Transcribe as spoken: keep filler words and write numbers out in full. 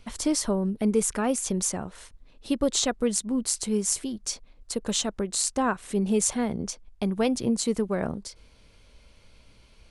left his home and disguised himself. He put shepherd's boots to his feet, took a shepherd's staff in his hand, and went into the world.